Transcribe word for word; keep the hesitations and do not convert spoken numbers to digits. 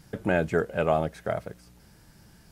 manager at Onyx Graphics.